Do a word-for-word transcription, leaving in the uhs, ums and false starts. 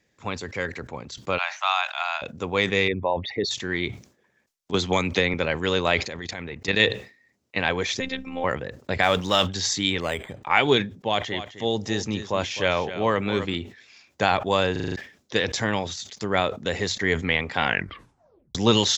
points or character points, but I thought uh, the way they involved history was one thing that I really liked every time they did it, and I wish they did more of it. Like, I would love to see, like, I would watch a full Disney Plus show or a movie that was the Eternals throughout the history of mankind. Little